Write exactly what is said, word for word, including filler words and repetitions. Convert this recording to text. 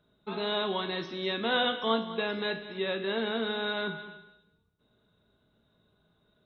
ونسي ما قدمت يداه